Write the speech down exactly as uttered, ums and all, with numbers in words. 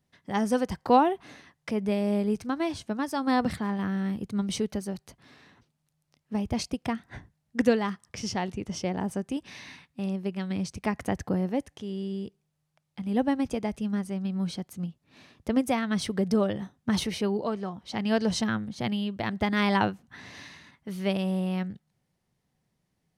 לעזוב את הכל כדי להתממש. ומה זה אומר בכלל ההתממשות הזאת? והייתה שתיקה גדולה כששאלתי את השאלה הזאת, וגם שתיקה קצת כואבת, כי אני לא באמת ידעתי מה זה מימוש עצמי. תמיד זה היה משהו גדול, משהו שהוא עוד לא, שאני עוד לא שם, שאני בהמתנה אליו. ו...